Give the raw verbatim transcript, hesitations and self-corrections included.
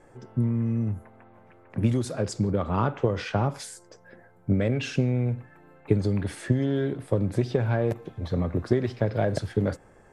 wie du es als Moderator schaffst, Menschen in so ein Gefühl von Sicherheit und ich sag mal Glückseligkeit reinzuführen, dass